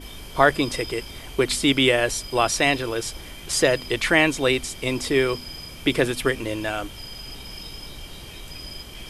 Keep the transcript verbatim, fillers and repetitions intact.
parking ticket, which C B S Los Angeles said it translates into, because it's written in um,